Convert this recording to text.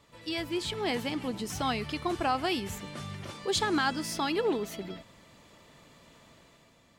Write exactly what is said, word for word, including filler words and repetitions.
E existe um exemplo de sonho que comprova isso, o chamado sonho lúcido.